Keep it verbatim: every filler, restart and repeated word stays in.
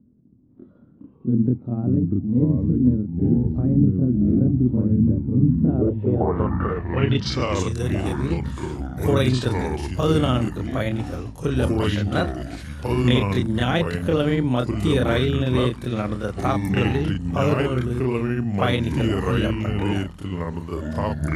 இன்று காலை நெரிசல் நேரத்தில் பயணிகள் நிரம்பி வழிந்த மின்சார பேருந்தொன்று வெடித்து சிதறியதில் குறைந்தது பதினான்கு பயணிகள் கொல்லப்பட்டனர். நேற்று ஞாயிற்றுக்கிழமை மத்திய ரயில் நிலையத்தில் நடந்த தாக்குதலில் பதினேழு பயணிகள் கொல்லப்பட்டனர்.